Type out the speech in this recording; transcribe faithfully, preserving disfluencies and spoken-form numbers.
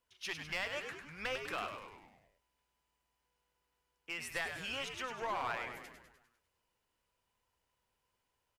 genetic makeup is that he is derived